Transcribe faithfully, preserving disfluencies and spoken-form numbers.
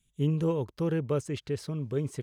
ᱤᱧ ᱫᱚ ᱚᱠᱛᱚ ᱨᱮ ᱵᱟᱥ ᱥᱴᱮᱥᱚᱱ ᱵᱟᱹᱧ ᱥᱮᱴᱮᱨ